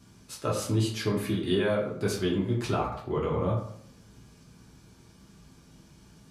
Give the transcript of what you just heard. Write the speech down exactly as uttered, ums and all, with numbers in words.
dass nicht schon viel eher deswegen geklagt wurde, oder?